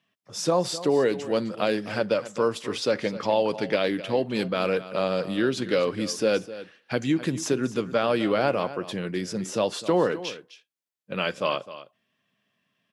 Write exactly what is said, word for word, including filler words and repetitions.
Self-storage, when I had that first or second call with the guy who told me about it uh, years ago, he said, have you considered the value add opportunities in self-storage? And I thought,